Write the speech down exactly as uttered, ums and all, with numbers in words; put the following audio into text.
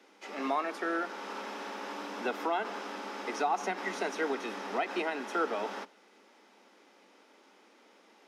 and monitor the front exhaust temperature sensor, which is right behind the turbo.